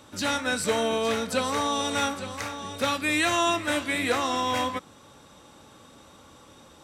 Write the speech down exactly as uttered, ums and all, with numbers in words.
جمع سلطانم تا قیام قیام.